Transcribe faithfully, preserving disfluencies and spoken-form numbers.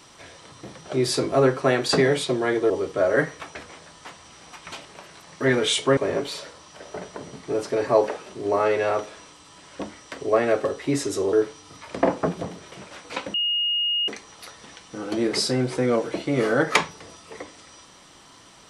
Use some other clamps here, some regular, a little bit better. Regular spring clamps. And that's going to help line up, line up our pieces a little. I'm going to do the same thing over here.